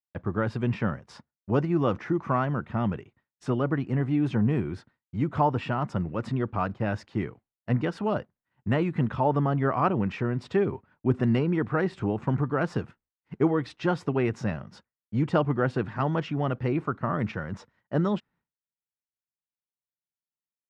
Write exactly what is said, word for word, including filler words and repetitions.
At Progressive Insurance. Whether you love true crime or comedy, celebrity interviews or news, you call the shots on what's in your podcast queue. And guess what? Now you can call them on your auto insurance too with the Name Your Price tool from Progressive. It works just the way it sounds. You tell Progressive how much you want to pay for car insurance, and they'll